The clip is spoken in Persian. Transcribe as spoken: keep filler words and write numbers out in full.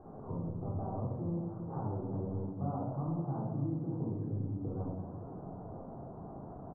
و تمام ترکیبی که خودشون دوست دارن.